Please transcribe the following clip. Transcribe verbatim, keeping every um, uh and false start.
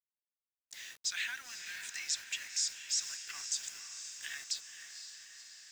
So how do I move these objects, select parts of them, and